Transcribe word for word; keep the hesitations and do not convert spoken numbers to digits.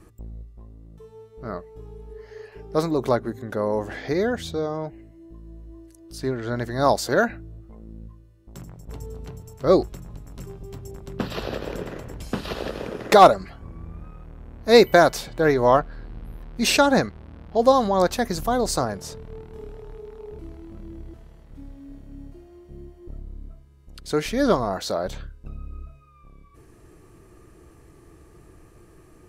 Oh. Doesn't look like we can go over here, so... Let's see if there's anything else here. Oh. Got him. Hey, Pat. There you are. You shot him. Hold on while I check his vital signs. So she is on our side.